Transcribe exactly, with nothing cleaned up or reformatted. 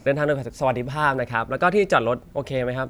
เดินทางโดยสวัสดิภาพนะครับแล้วก็ที่จอดรถโอเคไหมครับ